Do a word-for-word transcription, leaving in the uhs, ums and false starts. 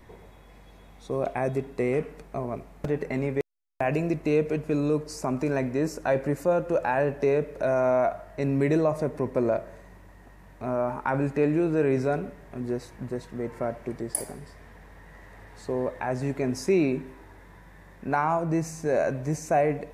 So add the tape. Oh, add it anyway. Adding the tape, it will look something like this. I prefer to add a tape uh, in middle of a propeller. Uh, I will tell you the reason. Just just wait for two three seconds. So as you can see, now this uh, this side